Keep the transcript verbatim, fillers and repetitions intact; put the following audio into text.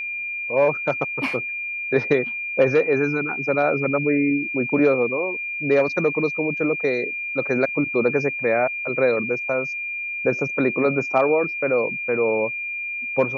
Oh, sí, ese, ese suena, suena, suena muy, muy curioso, ¿no? Digamos que no conozco mucho lo que, lo que es la cultura que se crea alrededor de estas, de estas películas de Star Wars, pero, pero por